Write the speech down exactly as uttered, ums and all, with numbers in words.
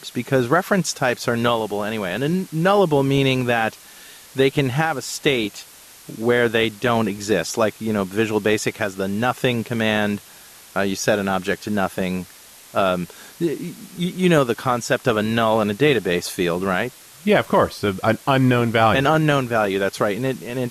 because reference types are nullable anyway. And a nullable meaning that they can have a state where they don't exist. Like, you know, Visual Basic has the nothing command. Uh, you set an object to nothing. Um, you, you know the concept of a null in a database field, right? Yeah, of course. An unknown value. An unknown value, that's right. And it, and it